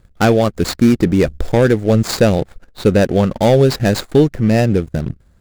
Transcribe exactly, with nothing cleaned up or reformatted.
I want the ski to be a part of oneself, so that one always has full command of them.